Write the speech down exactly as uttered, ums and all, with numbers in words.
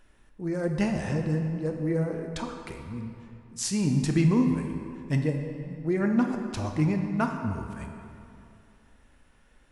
We are dead, and yet we are talking, seem to be moving, and yet we are not talking and not moving.